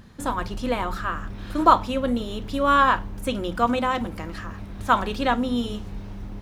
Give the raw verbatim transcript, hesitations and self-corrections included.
สองอาทิตย์ที่แล้วค่ะเพิ่งบอกพี่วันนี้พี่ว่าสิ่งนี้ก็ไม่ได้เหมือนกันค่ะสองอาทิตย์ที่แล้วมี